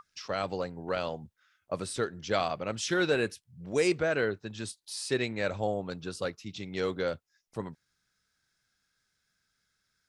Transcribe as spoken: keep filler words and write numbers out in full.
traveling realm of a certain job. And I'm sure that it's way better than just sitting at home and just like teaching yoga from a